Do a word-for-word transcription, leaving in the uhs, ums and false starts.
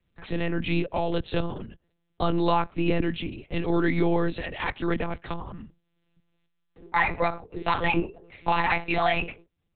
an energy all its own. Unlock the energy and order yours at Acura dot com. I wrote nothing, but I feel like